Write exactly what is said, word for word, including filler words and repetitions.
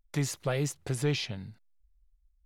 displaced position.